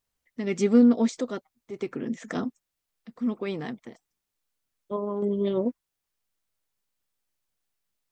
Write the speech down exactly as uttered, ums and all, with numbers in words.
なんか自分の推しとか出てくるんですか？この子いいな、みたいな。おー、